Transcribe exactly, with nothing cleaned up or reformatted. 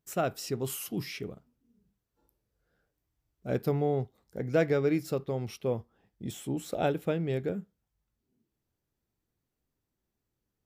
Творца всего сущего. Поэтому, когда говорится о том, что Иисус Альфа и Омега,